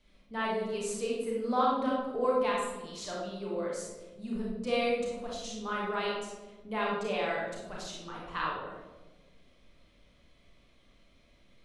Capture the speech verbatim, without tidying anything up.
Neither the estates in Languedoc or Gascony shall be yours. You have dared to question my right, now dare to question my power.